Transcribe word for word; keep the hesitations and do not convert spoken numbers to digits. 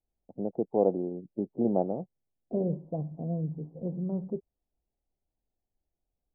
Sino que por el, el clima, ¿no? Exactamente, es más que